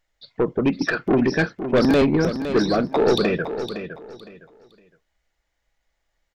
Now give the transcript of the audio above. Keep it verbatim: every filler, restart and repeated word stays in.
por políticas públicas por medios del Banco Obrero.